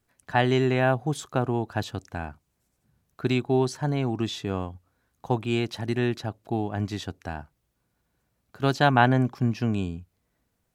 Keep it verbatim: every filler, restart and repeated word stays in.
갈릴레아 호숫가로 가셨다. 그리고 산에 오르시어 거기에 자리를 잡고 앉으셨다. 그러자 많은 군중이